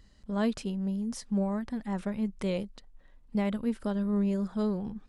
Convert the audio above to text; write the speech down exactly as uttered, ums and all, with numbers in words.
Blighty means more than ever it did, now that we've got a real home.